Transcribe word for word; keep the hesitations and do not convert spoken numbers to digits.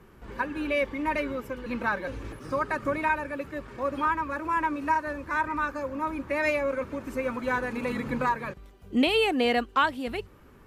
கல்வியிலே பின்னடைவு செல்கின்றார்கள். தோட்ட தொழிலாளர்களுக்கு போதுமான வருமானம் இல்லாததன் காரணமாக உணவின் தேவையை அவர்கள் பூர்த்தி செய்ய முடியாத நிலை இருக்கின்றார்கள். நேயர் நேரம் ஆகியவை